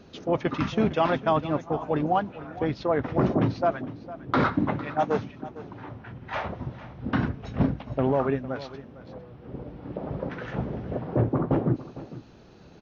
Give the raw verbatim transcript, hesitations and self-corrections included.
four fifty-two, Dominic Palladino four forty-one, Jay Sawyer four twenty-seven, and others a little low, we didn't list.